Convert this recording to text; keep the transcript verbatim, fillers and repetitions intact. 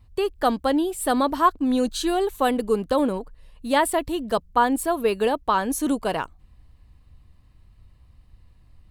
ती कंपनी समभाग mutual fund गुंतवणूक यासाठी गप्पांचं वेगळं पान सुरू करा.